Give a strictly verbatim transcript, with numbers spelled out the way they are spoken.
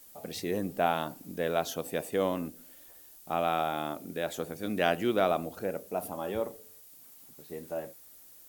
presidenta de la asociación, a la, de, asociación de Ayuda a la Mujer Plaza Mayor, presidenta de